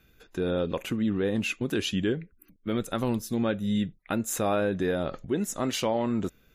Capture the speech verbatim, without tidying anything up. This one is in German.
der Lottery Range Unterschiede. Wenn wir uns einfach uns nur mal die Anzahl der Wins anschauen, das